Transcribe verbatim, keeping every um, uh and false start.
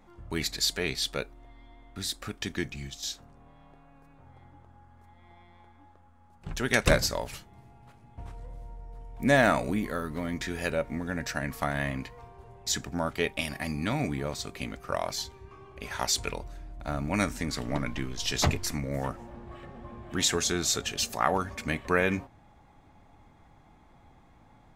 waste of space, but it was put to good use. So we got that solved. Now we are going to head up and we're going to try and find a supermarket. And I know we also came across a hospital. Um, one of the things I want to do is just get some more resources such as flour to make bread.